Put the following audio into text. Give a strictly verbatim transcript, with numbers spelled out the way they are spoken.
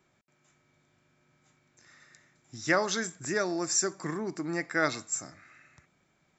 я уже сделала все круто мне кажется